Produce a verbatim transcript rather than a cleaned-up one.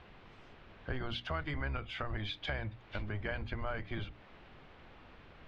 He was twenty minutes from his tent and began to make his